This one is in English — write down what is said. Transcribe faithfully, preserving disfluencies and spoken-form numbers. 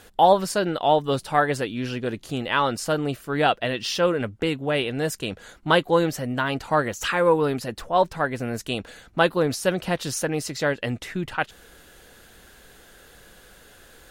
all of a sudden, all of those targets that usually go to Keenan Allen suddenly free up, and it showed in a big way in this game. Mike Williams had nine targets. Tyrell Williams had twelve targets in this game. Mike Williams, seven catches, seventy-six yards, and two touchdowns.